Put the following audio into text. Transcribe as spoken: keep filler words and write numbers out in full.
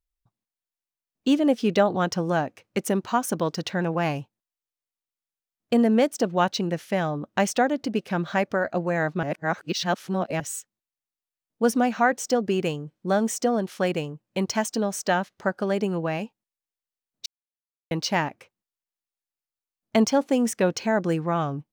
Even if you don't want to look, it's impossible to turn away. In the midst of watching the film, I started to become hyper-aware of my health. Was my heart still beating, lungs still inflating, intestinal stuff percolating away? And check. Until things go terribly wrong,